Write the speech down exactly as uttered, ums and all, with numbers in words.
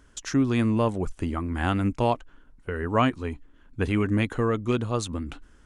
was truly in love with the young man, and thought, very rightly, that he would make her a good husband.